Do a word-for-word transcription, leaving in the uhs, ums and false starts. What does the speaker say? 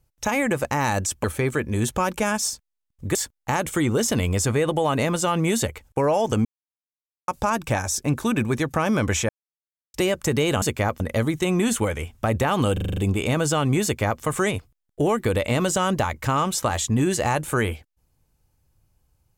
Tired of ads for your favorite news podcasts? Good. Ad-free listening is available on Amazon Music for all the top podcasts included with your Prime membership. Stay up to date on Music app and everything newsworthy by downloading the Amazon Music app for free or go to amazon.com slash news ad free.